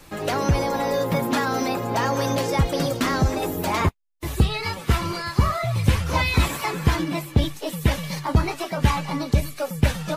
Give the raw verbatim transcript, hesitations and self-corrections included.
Don't really wanna lose this moment. Got window shopping, you own it. From my heart, from the speech is sick. I wanna take a ride on the disco stick.